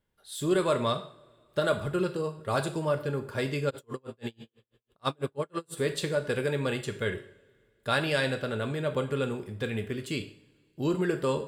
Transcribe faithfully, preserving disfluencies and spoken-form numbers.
శూరవర్మ తన భటులతో రాజకుమార్తెను ఖైదీగా చూడవద్దని, ఆమెను కోటలో స్వేచ్ఛగా తిరగనిమ్మని చెప్పాడు. కాని ఆయన తన నమ్మిన బంటులను ఇద్దరిని పిలిచి ఊర్మిళతో